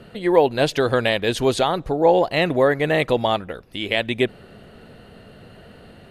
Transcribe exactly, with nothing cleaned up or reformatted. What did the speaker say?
thirty-year-old Nestor Hernandez was on parole and wearing an ankle monitor. He had to get